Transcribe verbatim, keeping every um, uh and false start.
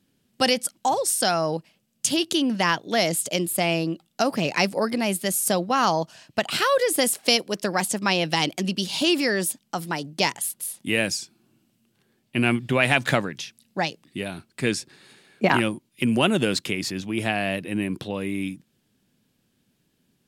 But it's also taking that list and saying, okay, I've organized this so well, but how does this fit with the rest of my event and the behaviors of my guests? Yes. And um, do I have coverage? Right. Yeah. Because, yeah. you know, in one of those cases, we had an employee